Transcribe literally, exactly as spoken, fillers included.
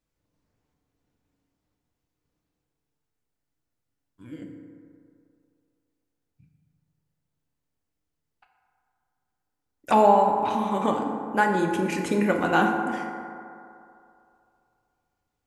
哦，那你平时听什么呢？